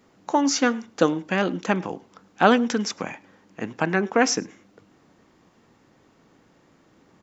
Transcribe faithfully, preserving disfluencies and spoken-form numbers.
Kwan Siang Tng Temple, Ellington Square and Pandan Crescent